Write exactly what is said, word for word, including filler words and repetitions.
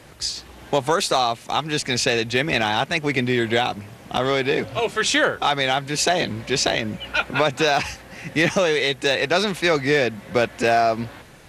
Well, first off, I'm just going to say that Jimmy and I, I think we can do your job. I really do. Oh, for sure. I mean, I'm just saying, just saying. But, uh, you know, it uh, it doesn't feel good, but um,